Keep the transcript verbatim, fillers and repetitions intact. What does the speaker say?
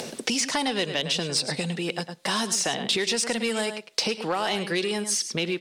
these kind of inventions are going to be a godsend. You're just going to be like, take raw ingredients, maybe